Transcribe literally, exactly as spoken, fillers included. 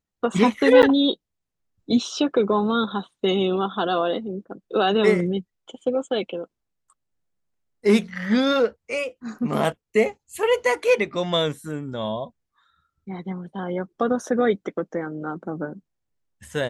さすがに、一食ごまんはっせんえんは払われへんかった。うわ、でもめっちゃすごそうやけど。えぐえ、待って。それだけでごまんすんの？いや、でもさ、よっぽどすごいってことやんな、多分。そう